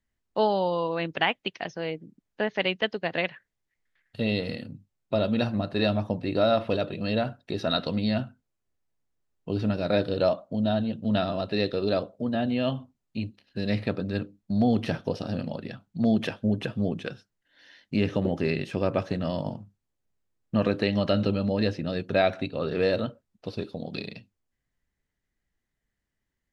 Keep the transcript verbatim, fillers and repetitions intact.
o en prácticas o en referente a tu carrera. Eh, para mí las materias más complicadas fue la primera, que es anatomía, porque es una carrera que dura un año, una materia que dura un año y tenés que aprender muchas cosas de memoria, muchas, muchas, muchas. Y es como que yo capaz que no, no retengo tanto de memoria, sino de práctica o de ver. Entonces como que